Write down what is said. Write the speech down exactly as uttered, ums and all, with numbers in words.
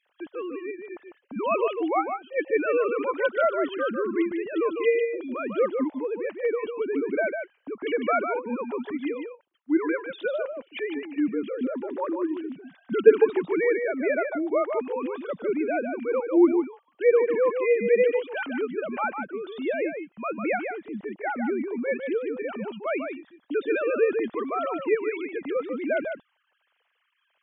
mayor flujo de viajeros puede lograr, lo que el embargo no consiguió. We don't have to set up change Cubans are number one reason. No tenemos que poner y cambiar a Cuba como nuestra prioridad número uno. Pero creo que veremos cambios dramáticos si hay más viajes, intercambio y comercio entre ambos países. Los senadores informaron que una iniciativa similar